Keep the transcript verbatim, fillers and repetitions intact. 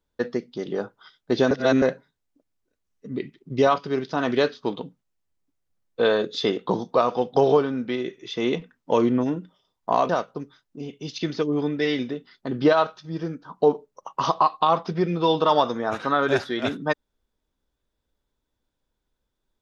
tek geliyor. Geçen de ben de bir, bir hafta bir bir tane bilet buldum. Ee, şey Go- Go- Gogol'ün bir şeyi oyununun abi attım. Hiç kimse uygun değildi. Yani bir artı birin o a- a- artı birini dolduramadım yani sana öyle söyleyeyim.